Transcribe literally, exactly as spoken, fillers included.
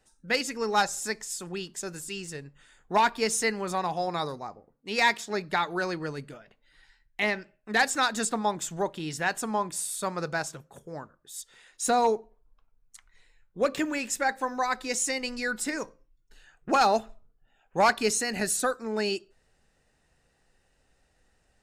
basically the last six weeks of the season, Rock Ya-Sin was on a whole nother level. He actually got really, really good. And that's not just amongst rookies. That's amongst some of the best of corners. So, what can we expect from Rock Ya-Sin in year two? Well, Rock Ya-Sin has certainly